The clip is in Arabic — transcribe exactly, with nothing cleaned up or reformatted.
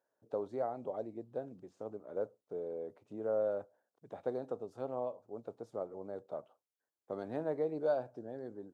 التوزيع عنده عالي جدًا، بيستخدم آلات آه، كتيرة بتحتاج إن أنت تظهرها وأنت بتسمع الأغنية بتاعته، فمن هنا جالي بقى اهتمامي بال